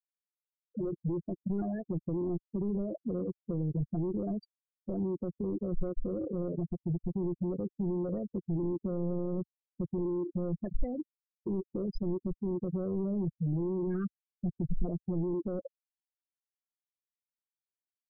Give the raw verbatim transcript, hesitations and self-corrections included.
dice nada que se me escribe este, las familias son conscientes de que eh, las participaciones en derechos y en deber se tienen que, se tienen que ejercer y que son conscientes de ello y se van a participar activamente